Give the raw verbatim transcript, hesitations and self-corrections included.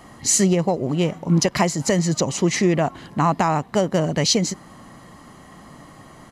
四月或五月，我们就开始正式走出去了，然后到各个的县市。